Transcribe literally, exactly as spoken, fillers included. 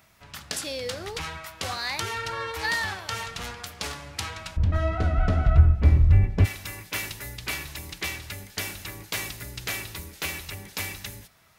two, one, go!